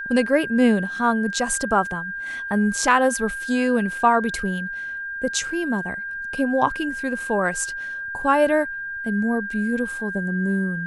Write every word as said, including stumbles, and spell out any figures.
when the great moon hung just above them, and shadows were few and far between, the Tree Mother came walking through the forest, quieter and more beautiful than the moon.